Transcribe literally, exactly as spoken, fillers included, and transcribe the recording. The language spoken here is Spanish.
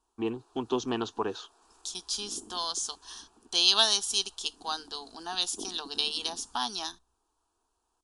Vienen puntos menos por eso. Qué chistoso. Te iba a decir que cuando una vez que logré ir a España,